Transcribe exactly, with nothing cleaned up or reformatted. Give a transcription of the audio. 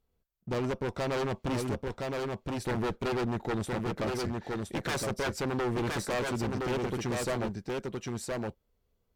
Da li zapravo kanal ima pristup, kanal ima pristup web prevodniku, odnosno aplikaciji. I kasnije pracujemo novu verifikaciju identiteta, to ćemo samo identiteta, to ćemo samo